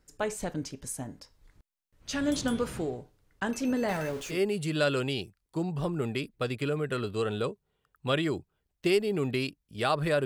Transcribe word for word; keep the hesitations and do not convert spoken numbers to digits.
by seventy percent. Challenge number four. Anti-malarial treatment. తేని జిల్లాలోని కుంభం నుండి పది కిలోమీటర్ల దూరంలో మరియు తేని నుండి యాభై ఆరు